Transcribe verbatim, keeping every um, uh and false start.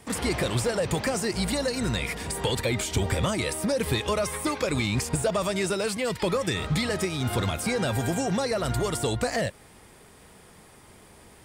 Polskie karuzele, pokazy i wiele innych. Spotkaj Pszczółkę Maję, Smurfy oraz Super Wings. Zabawa niezależnie od pogody. Bilety i informacje na w w w kropka maja land warsaw kropka p l.